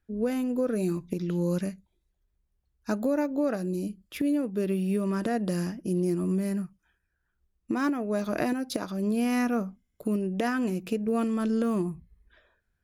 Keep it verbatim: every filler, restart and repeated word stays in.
weng guringo pi lwore aguragura-ni cwinye obedo yom adada i nino meno man oweko en ocako nyero kun dange ki dwon malongo